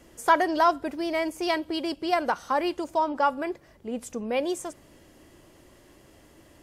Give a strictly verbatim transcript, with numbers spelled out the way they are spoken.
Sudden love between N C and P D P and the hurry to form government leads to many